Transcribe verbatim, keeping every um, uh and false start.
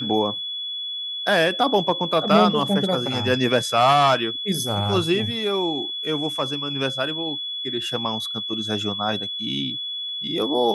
boa. É, tá bom para Tá bom contratar para numa festazinha de contratar. aniversário. Exato. Inclusive, eu, eu vou fazer meu aniversário e vou querer chamar uns cantores regionais daqui. E eu vou